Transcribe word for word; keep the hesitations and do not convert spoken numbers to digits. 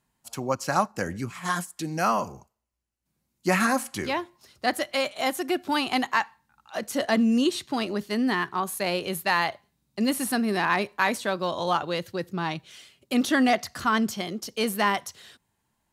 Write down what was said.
to what's out there. You have to know. You have to. Yeah, that's a, that's a good point. And I, to a niche point within that, I'll say is that, and this is something that I, I struggle a lot with, with my internet content, is that